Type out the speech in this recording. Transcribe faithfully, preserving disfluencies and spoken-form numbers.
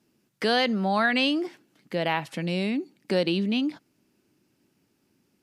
Good morning, good afternoon, good evening.